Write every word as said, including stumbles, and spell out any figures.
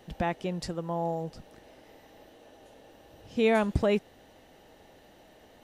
back into the mold. Here I'm placing